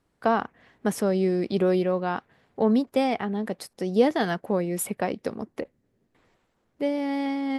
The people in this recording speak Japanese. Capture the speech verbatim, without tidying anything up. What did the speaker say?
か、まあそういういろいろが、を見て、あ、なんかちょっと嫌だな、こういう世界と思って。で、